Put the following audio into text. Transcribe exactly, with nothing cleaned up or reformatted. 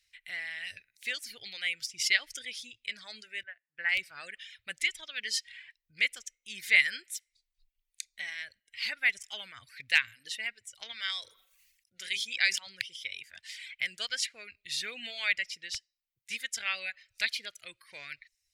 Uh, veel te veel ondernemers die zelf de regie in handen willen blijven houden. Maar dit hadden we dus met dat event, uh, hebben wij dat allemaal gedaan. Dus we hebben het allemaal de regie uit handen gegeven. En dat is gewoon zo mooi dat je dus die vertrouwen, dat je dat ook gewoon